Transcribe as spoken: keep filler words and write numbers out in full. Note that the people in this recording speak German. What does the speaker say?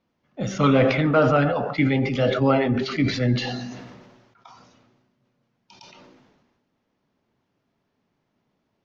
Es soll erkennbar sein, ob die Ventilatoren in Betrieb sind.